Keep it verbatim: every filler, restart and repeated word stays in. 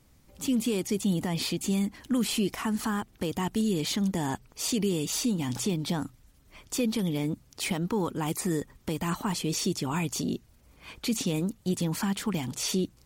境界最近一段时间陆续刊发北大毕业生的系列信仰见证，见证人全部来自北大化学系九二级，之前已经发出两期，